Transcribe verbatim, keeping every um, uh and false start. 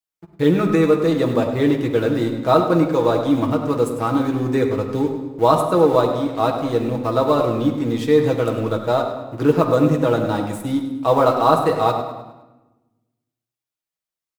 ಹೆಣ್ಣು ದೇವತೆ ಎಂಬ ಹೇಳಿಕೆಗಳಲ್ಲಿ ಕಾಲ್ಪನಿಕವಾಗಿ ಮಹತ್ವದ ಸ್ಥಾನವಿರುವುದೇ ಹೊರತು ವಾಸ್ತವವಾಗಿ ಆಕೆಯನ್ನು ಹಲವಾರು ನೀತಿ ನಿಷೇಧಗಳ ಮೂಲಕ ಗೃಹ ಬಂಧಿತಳನ್ನಾಗಿಸಿ ಅವಳ ಆಸೆ ಆ